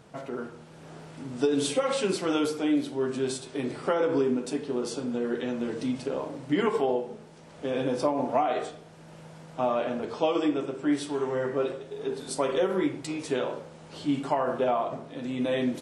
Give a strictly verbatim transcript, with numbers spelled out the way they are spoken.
After the instructions for those things were just incredibly meticulous in their in their detail, beautiful in its own right, uh, and the clothing that the priests were to wear. But it's like every detail he carved out, and he named